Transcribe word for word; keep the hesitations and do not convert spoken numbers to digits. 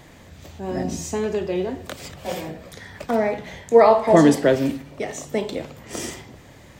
Uh, nice. Senator Dayton? Present. All right. We're all present. Quorum is present. Yes, thank you.